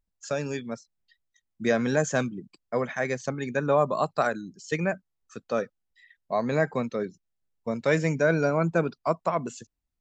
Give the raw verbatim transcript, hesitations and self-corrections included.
ساين ويف مثلا، بيعمل لها سامبلنج. اول حاجه السامبلنج ده اللي هو بقطع السيجنال في التايم، واعمل لها كوانتايزنج. كوانتايزنج ده اللي هو انت بتقطع بس